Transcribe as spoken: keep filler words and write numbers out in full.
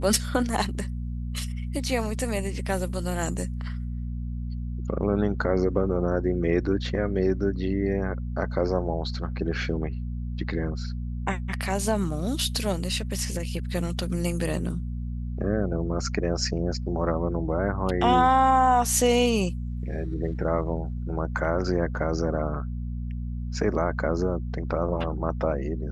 abandonada. Eu tinha muito medo de casa abandonada. Falando em casa abandonada e medo, eu tinha medo de A a Casa Monstro, aquele filme de criança. A Casa Monstro? Deixa eu pesquisar aqui porque eu não tô me lembrando. Era umas criancinhas que moravam no bairro e Ah, sei. é, eles entravam numa casa e a casa era, sei lá, a casa tentava matar eles.